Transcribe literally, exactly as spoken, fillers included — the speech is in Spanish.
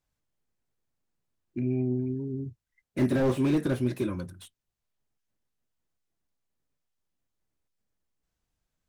Mm, entre dos mil y tres mil kilómetros.